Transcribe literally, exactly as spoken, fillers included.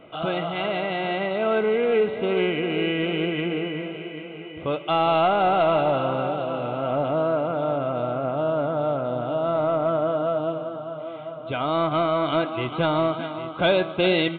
है और सिर्फ आ जहाँ जहाँ खत्म